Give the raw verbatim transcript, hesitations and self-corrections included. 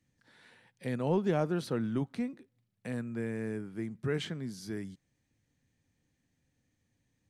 And all the others are looking, and uh, the impression is uh,